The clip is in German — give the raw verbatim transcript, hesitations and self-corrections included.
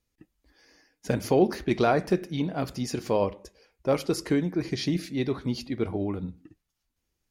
Sein Volk begleitet ihn auf dieser Fahrt, darf das königliche Schiff jedoch nicht überholen.